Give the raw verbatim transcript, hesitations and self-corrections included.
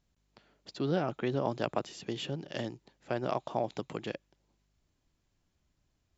Students are graded on their participation and final outcome of the project